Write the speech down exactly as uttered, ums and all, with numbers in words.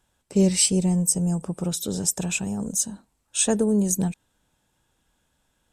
"Piersi i ręce miał poprostu zastraszające. Szedł nieznacznie."